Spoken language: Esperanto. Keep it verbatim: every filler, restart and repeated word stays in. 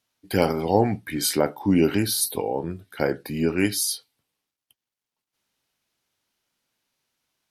interrompis la kuiriston kaj diris: